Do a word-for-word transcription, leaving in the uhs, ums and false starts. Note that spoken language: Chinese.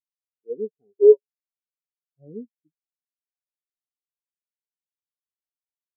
我就想说，哎，